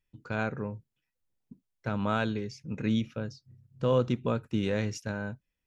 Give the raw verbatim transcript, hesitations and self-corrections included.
carro, tamales, rifas, todo tipo de actividades está